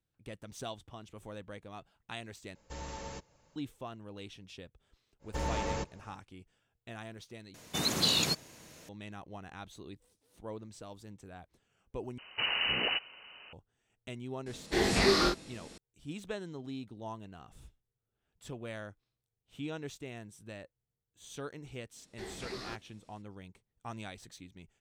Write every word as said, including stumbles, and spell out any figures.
get themselves punched before they break them up. I understand. Really fun relationship with fighting and hockey, and I understand that people may not want to absolutely throw themselves into that. But when you, and you understand, you know, he's been in the league long enough to where he understands that certain hits and certain actions on the rink, on the ice, excuse me,